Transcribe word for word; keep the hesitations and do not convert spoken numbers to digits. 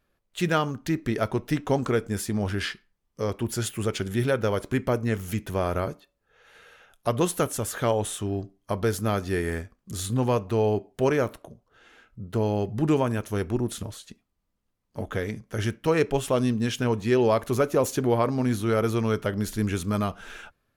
ti dám tipy, ako ty konkrétne si môžeš tú cestu začať vyhľadávať, prípadne vytvárať a dostať sa z chaosu a beznádeje znova do poriadku, do budovania tvojej budúcnosti. OK? Takže to je poslaním dnešného dielu. Ak to zatiaľ s tebou harmonizuje a rezonuje, tak myslím, že sme na